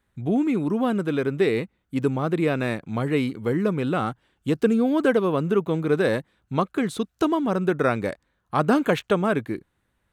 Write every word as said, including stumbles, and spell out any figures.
பூமி உருவானதுல இருந்தே இது மாதிரியான மழை, வெள்ளம் எல்லாம் எத்தனையோ தடவ வந்திருக்குங்கிறத மக்கள் சுத்தமா மறந்துடுறாங்க, அதான் கஷ்டமா இருக்கு.